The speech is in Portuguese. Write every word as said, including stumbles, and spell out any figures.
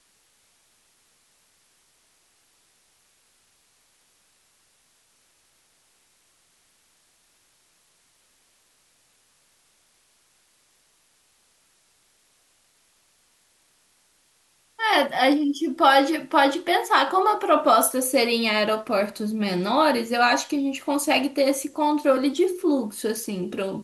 É, a gente pode, pode pensar, como a proposta seria em aeroportos menores, eu acho que a gente consegue ter esse controle de fluxo, assim,